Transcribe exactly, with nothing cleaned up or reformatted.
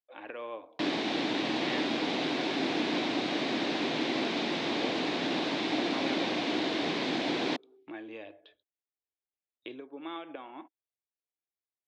aroo malyet i lobo ma odongo